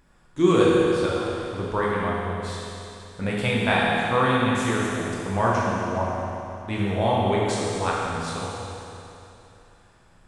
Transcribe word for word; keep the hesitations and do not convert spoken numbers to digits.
"Good," said I, with a break in my voice. And they came back, hurrying and fearful, to the margin of the water, leaving long wakes of black in the silt.